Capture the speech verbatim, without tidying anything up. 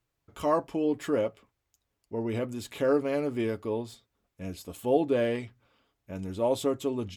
a carpool trip where we have this caravan of vehicles, and it's the full day, and there's all sorts of log